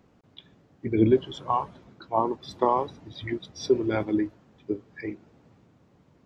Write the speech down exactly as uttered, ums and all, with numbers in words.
In religious art, a crown of stars is used similarly to the halo.